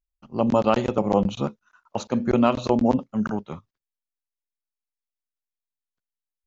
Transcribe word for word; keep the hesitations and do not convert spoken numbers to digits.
la medalla de bronze als Campionats del món en ruta.